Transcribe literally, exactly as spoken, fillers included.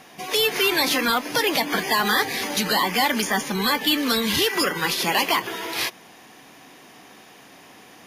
T V nasional peringkat pertama juga agar bisa semakin menghibur masyarakat.